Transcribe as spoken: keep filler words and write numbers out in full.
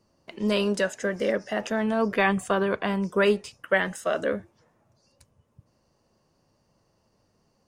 named after their paternal grandfather and great-grandfather.